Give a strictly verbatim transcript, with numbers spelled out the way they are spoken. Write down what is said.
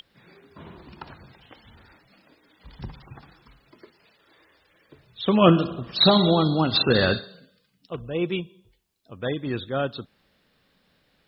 Someone, someone once said, a baby, a baby is God's